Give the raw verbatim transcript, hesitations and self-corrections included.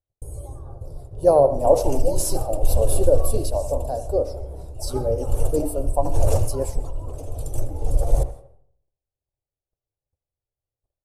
要描述一系统所需的最小状态个数，即为微分方程的阶数。